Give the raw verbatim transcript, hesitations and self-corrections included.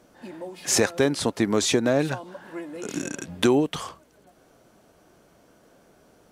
Certaines sont émotionnelles, d'autres